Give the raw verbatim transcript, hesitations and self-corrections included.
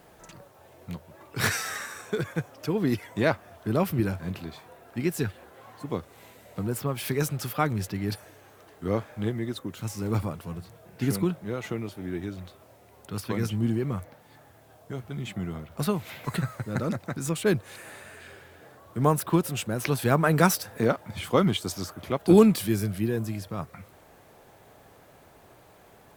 No. Tobi, ja, wir laufen wieder. Endlich. Wie geht's dir? Super. Beim letzten Mal habe ich vergessen zu fragen, wie es dir geht. Ja, nee, mir geht's gut. Hast du selber beantwortet. Dir geht's gut? Ja, schön, dass wir wieder hier sind. Du hast vergessen, müde wie immer. Ja, bin ich müde heute. Ach so, okay. Na dann, ist doch schön. Wir machen es kurz und schmerzlos. Wir haben einen Gast. Ja, ich freue mich, dass das geklappt hat. Und wir sind wieder in Sigis Bar.